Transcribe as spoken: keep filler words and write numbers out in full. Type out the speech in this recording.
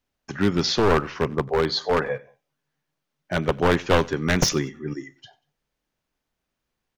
drew the sword from the boy's forehead, and the boy felt immensely relieved.